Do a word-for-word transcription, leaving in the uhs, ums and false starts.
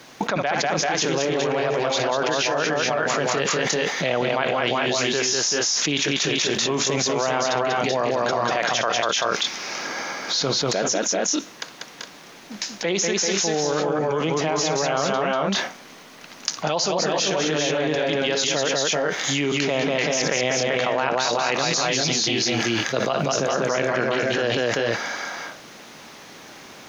We'll come back to this feature later when we have a much larger chart, chart print it, print it, and we and might want to use this, this feature to, to, to move things around to get more of a compact chart. chart. So, so that's, that's, that's it. Basics, Basics for, for moving tabs around. around. I also want to show you that in the P B S chart, chart you, you can, can expand and collapse items, items using the, the buttons that are right underneath the, the